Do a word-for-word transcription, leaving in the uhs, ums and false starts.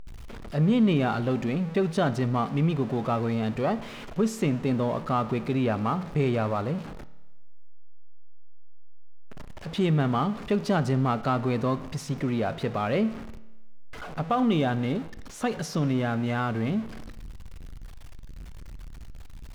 အမြင့်နေရအလုပ်တွင်ပြုတ်ကျခြင်းမှမိမိကိုယ်ကိုကာကွယ်ရန်အတွက်ဝတ်ဆင်သင့်သောအကာအကွယ်ကိရိယာမှာဘယ်ရပါလဲအဖြေမှန်မှာပြုတ်ကျခြင်းမှကာကွယ်သောပစ္စည်းကိရိယာဖြစ်ပါတယ်အပေါက်နေရာနှင့်စိုက်အစွန်နေရာများတွင်